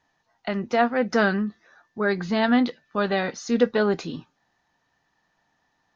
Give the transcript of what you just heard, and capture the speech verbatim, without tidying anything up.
and Dehradun were examined for their suitability.